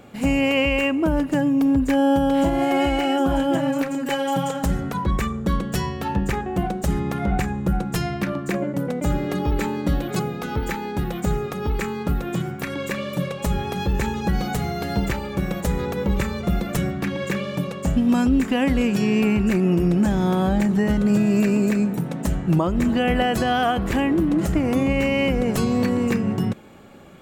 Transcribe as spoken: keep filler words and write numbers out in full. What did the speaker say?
ಹೇಮಗಂಗಾ ಮಂಗಳೇ ನಿನ್ನಾದನಿ ಮಂಗಳದ ಘಂಟೆ